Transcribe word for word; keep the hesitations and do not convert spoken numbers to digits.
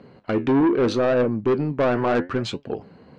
I do as I am bidden by my principal.